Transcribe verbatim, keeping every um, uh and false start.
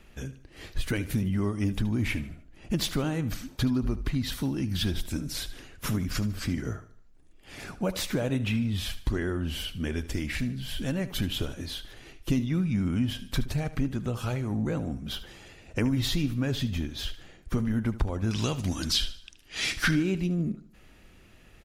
Strengthen your intuition and strive to live a peaceful existence free from fear. What strategies, prayers, meditations, and exercise can you use to tap into the higher realms and receive messages from your departed loved ones? Creating